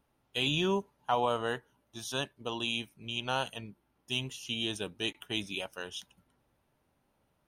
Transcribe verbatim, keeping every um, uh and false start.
Ayu, however, doesn't believe Nina and thinks she is a bit crazy at first.